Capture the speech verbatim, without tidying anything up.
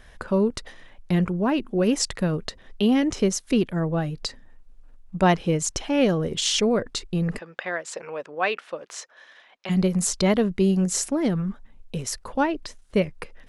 coat and white waistcoat, and his feet are white. But his tail is short in comparison with Whitefoot's, and instead of being slim, is quite thick,